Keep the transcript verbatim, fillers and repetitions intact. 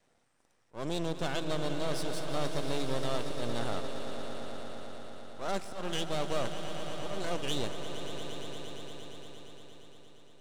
ومنه تعلم الناس صلاة الليل ونافلة النهار. وأكثر العبادات والأدعية